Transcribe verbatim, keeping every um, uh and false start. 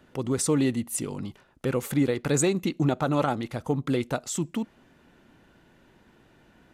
dopo due sole edizioni, per offrire ai presenti una panoramica completa su tutto